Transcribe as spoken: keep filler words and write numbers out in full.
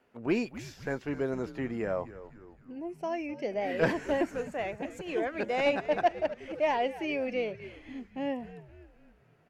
weeks since we've been in the studio. I saw you today. I was going to say, I see you every day. Yeah, I see you today.